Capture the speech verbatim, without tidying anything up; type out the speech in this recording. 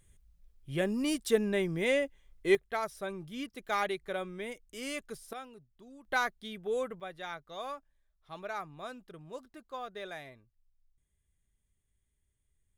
यन्नी चेन्नईमे एकटा सङ्गीत कार्यक्रममे एक सङ्ग दूटा कीबोर्ड बजा कऽ हमरा मन्त्रमुग्ध कऽ देलनि।